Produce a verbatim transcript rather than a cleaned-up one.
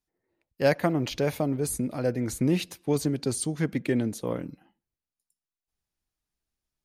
Erkan und Stefan wissen allerdings nicht, wo sie mit der Suche beginnen sollen.